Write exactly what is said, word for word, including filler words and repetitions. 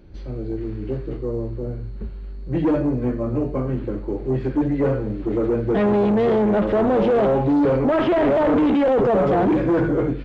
il docteur Villanou ne m'a non pas mis d'accord. Oui, c'était Villanou que j'avais entendu. Ah oui, mais ma foi, moi j'ai entendu dire comme ça.